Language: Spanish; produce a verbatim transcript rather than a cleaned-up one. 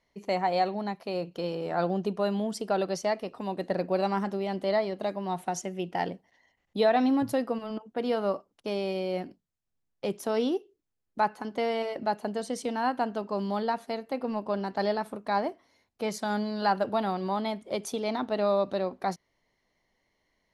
Dices, hay algunas que, que algún tipo de música o lo que sea que es como que te recuerda más a tu vida entera y otra como a fases vitales. Yo ahora mismo estoy como en un periodo que estoy bastante, bastante obsesionada tanto con Mon Laferte como con Natalia Lafourcade, que son las dos, bueno, Mon es, es chilena, pero, pero casi